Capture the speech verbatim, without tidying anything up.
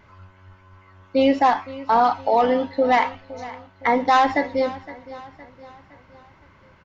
These are, are all incorrect and are simply